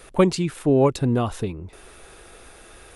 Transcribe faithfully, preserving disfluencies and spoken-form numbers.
twenty-four to nothing.